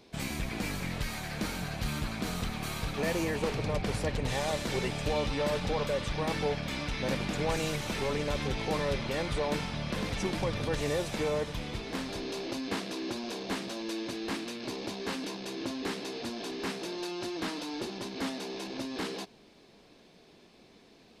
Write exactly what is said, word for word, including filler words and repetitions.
Gladiators opened up the second half with a twelve-yard quarterback scramble. Then number twenty rolling out to the corner of the end zone. Two-point conversion is good.